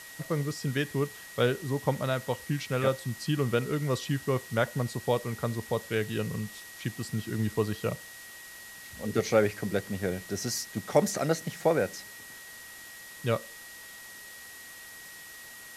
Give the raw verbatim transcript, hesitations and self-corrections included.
Anfang ein bisschen wehtut, weil so kommt man einfach viel schneller ja. zum Ziel und wenn irgendwas schief läuft, merkt man es sofort und kann sofort reagieren und schiebt es nicht irgendwie vor sich her. Unterschreibe ich komplett, Michael. Das ist, du kommst anders nicht vorwärts. Ja.